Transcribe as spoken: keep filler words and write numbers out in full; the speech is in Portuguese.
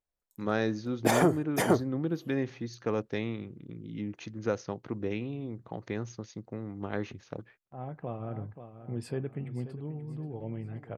Mas os números, os inúmeros benefícios que ela tem e utilização para o bem compensam, assim, com margem, sabe? Ah, claro. Isso aí depende muito do, do homem, né, cara?